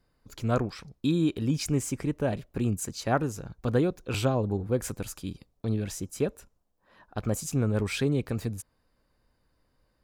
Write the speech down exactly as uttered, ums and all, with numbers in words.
нарушил. И личный секретарь принца Чарльза подает жалобу в Эксетерский университет относительно нарушения конфиденциальности.